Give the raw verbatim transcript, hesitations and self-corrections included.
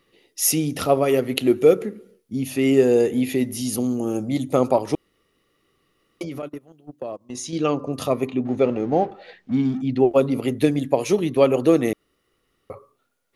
S'il travaille avec le peuple, il fait, euh, il fait disons, euh, mille pains par jour, il va les vendre ou pas. Mais s'il a un contrat avec le gouvernement, il, il doit livrer deux mille par jour, il doit leur donner.